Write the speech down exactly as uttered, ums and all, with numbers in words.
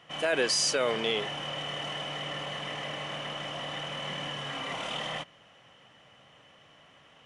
That is so neat.